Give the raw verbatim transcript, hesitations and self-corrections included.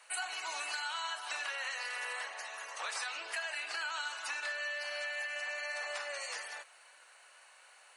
Shankar